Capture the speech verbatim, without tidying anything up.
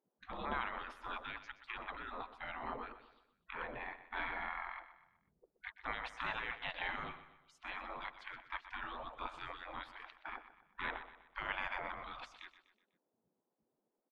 Anlıyorum, aslında daha çok kendimi anlatıyorum ama yani ee, aklıma bir sayılar geliyor. Sayılarla kağıt defter olmadığı zaman özellikle. Yani böyle edelim bu